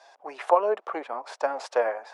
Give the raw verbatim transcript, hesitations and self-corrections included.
We followed Prudence downstairs.